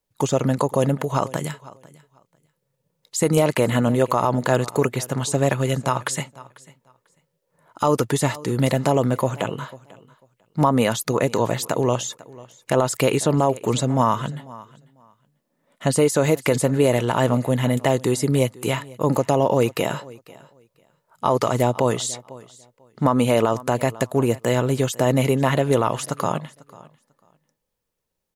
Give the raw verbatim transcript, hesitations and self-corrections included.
pikkusormen kokoinen puhaltaja. Sen jälkeen hän on joka aamu käynyt kurkistamassa verhojen taakse. Auto pysähtyy meidän talomme kohdalla. Mami astuu etuovesta ulos ja laskee ison laukkunsa maahan. Hän seisoo hetken sen vierellä aivan kuin hänen täytyisi miettiä, onko talo oikea. Auto ajaa pois. Mami heilauttaa kättä kuljettajalle, josta en ehdi nähdä vilaustakaan.